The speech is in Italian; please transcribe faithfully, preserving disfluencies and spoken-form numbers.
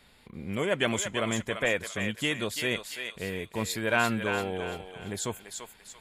Noi abbiamo sicuramente perso, mi chiedo se, eh, considerando le soff-